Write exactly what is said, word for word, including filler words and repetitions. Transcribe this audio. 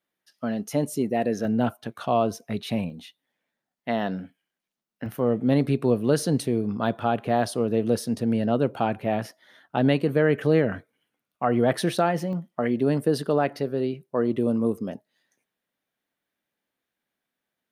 or an intensity that is enough to cause a change. And, and for many people who have listened to my podcast or they've listened to me in other podcasts, I make it very clear. Are you exercising? Are you doing physical activity? Or are you doing movement?